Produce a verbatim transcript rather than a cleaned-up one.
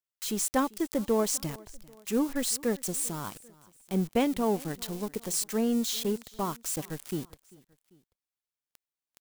She stopped at the doorstep, drew her skirts aside, and bent over to look at the strange-shaped box at her feet.